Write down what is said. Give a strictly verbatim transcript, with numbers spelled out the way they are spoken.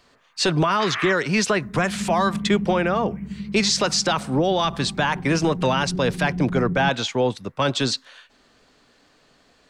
Said Myles Garrett, he's like Brett Favre two point oh. He just lets stuff roll off his back. He doesn't let the last play affect him, good or bad, just rolls with the punches.